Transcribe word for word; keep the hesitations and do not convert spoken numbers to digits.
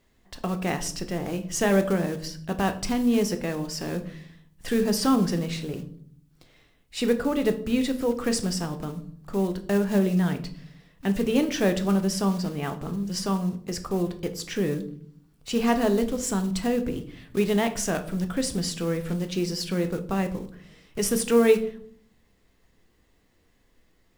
Our guest today, Sarah Groves, about ten years ago or so, through her songs initially. She recorded a beautiful Christmas album called Oh Holy Night, and for the intro to one of the songs on the album, the song is called It's True, she had her little son Toby read an excerpt from the Christmas story from the Jesus Storybook Bible. It's the story